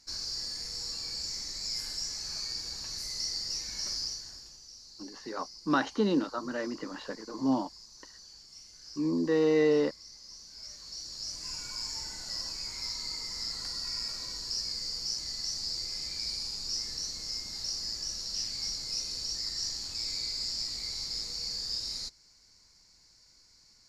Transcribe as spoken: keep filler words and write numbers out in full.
ですよ。まあしちにんの侍見てましたけども、んで